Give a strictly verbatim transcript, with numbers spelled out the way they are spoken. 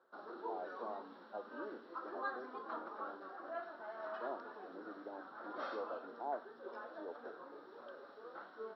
uh, from our community. You know, this is when the family is done. And maybe we don't even feel that we have real purpose.